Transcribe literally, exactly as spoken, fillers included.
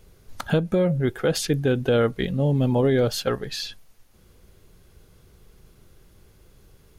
Hepburn requested that there be no memorial service.